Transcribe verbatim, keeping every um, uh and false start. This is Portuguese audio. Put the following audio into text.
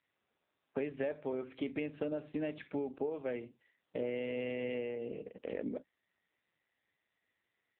Pois é, pô, eu fiquei pensando assim, né? Tipo, pô, velho, é... é-